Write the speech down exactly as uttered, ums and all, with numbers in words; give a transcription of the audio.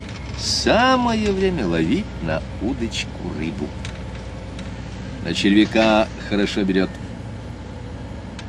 Самое время ловить на удочку рыбу. На червяка хорошо берет